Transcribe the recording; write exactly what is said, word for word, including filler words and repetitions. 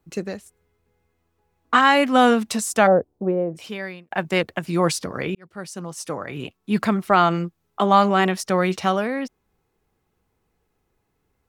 to this? I'd love to start with hearing a bit of your story, your personal story. You come from a long line of storytellers.